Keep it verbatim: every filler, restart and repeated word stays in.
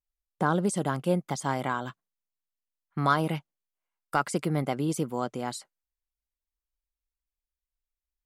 Talvisodan kenttäsairaala. Maire, kaksikymmentäviisivuotias.